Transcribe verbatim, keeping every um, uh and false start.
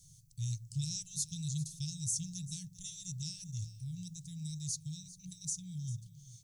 é, claros quando a gente fala assim de dar prioridade a uma determinada escola com relação a outra.